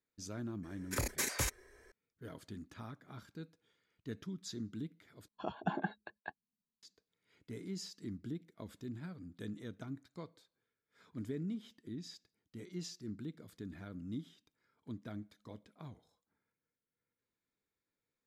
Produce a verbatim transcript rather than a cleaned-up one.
seiner Meinung fest. Wer auf den Tag achtet, der tut's im Blick auf der ist im Blick auf den Herrn, denn er dankt Gott. Und wer nicht ist, der ist im Blick auf den Herrn nicht und dankt Gott auch.